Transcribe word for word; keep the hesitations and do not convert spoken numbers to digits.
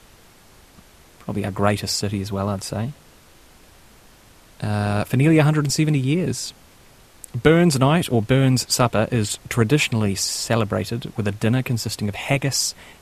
Probably our greatest city as well, I'd say. Uh, for nearly one hundred seventy years. Burns Night, or Burns Supper, is traditionally celebrated with a dinner consisting of haggis,